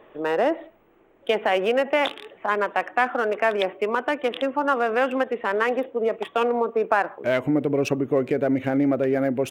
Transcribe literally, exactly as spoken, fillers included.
μέρες και θα γίνεται σε ανατακτά χρονικά διαστήματα και σύμφωνα βεβαίως με τις ανάγκες που διαπιστώνουμε ότι υπάρχουν. Έχουμε το προσωπικό και τα μηχανήματα για να υποστηρίξουμε